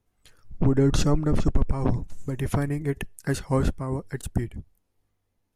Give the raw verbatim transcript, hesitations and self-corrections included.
Woodard summed up superpower by defining it as horsepower at speed.